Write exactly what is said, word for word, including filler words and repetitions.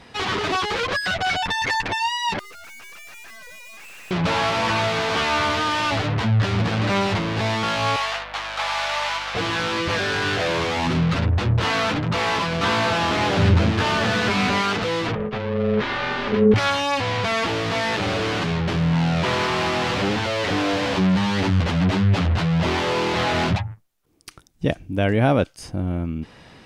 Yeah, there you have it. Um,